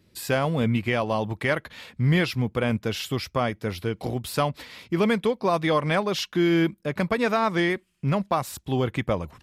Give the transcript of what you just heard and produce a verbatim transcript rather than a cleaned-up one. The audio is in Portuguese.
a Miguel Albuquerque, mesmo perante as suspeitas de corrupção, e lamentou, Cláudia Ornelas, que a campanha da A D não passe pelo arquipélago.